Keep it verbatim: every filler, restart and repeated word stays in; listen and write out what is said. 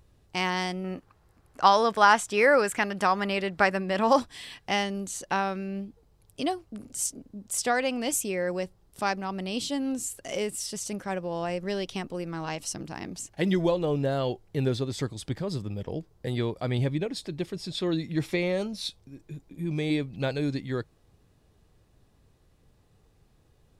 And all of last year was kind of dominated by the middle. And, um, you know, s- starting this year with five nominations, it's just incredible. I really can't believe my life sometimes. And you're well known now in those other circles because of the middle. And you'll, I mean, have you noticed a difference in sort of your fans who may have not known that you're a